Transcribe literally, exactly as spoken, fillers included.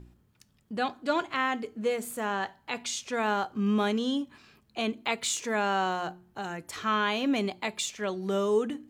Don't don't add this uh, extra money and extra uh, time and extra load